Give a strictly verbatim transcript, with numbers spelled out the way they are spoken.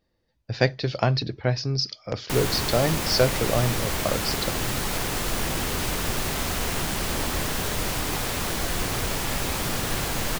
Effective antidepressants are fluoxetine, sertraline, or paroxetine.